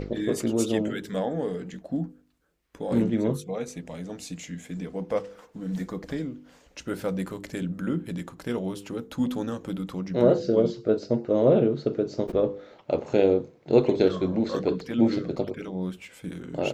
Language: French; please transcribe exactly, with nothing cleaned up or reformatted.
Et ce qui, ce qui peut Apprivoisons. être marrant, euh, du coup, pour Oui, organiser une dis-moi. soirée, c'est par exemple si tu fais des repas ou même des cocktails, tu peux faire des cocktails bleus et des cocktails roses, tu vois, tout tourner un peu autour du Ouais, bleu c'est vrai, rose. ça peut être sympa. Ouais, j'avoue, ça peut être sympa. Après, euh, ouais, Tu comme ça, fais parce que un, bouffe, ça un peut être, cocktail bouffe, ça bleu, peut un être un peu. cocktail rose, tu fais, euh, je Ouais,